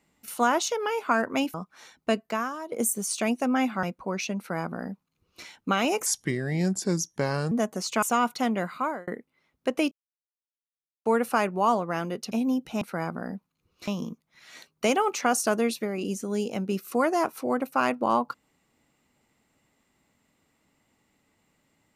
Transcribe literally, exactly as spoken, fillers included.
Flesh and my heart may fail, but God is the strength of my heart, my portion forever. My experience has been that the strong, soft, tender heart, but they fortified wall around it to any pain forever. Pain. They don't trust others very easily, and before that fortified wall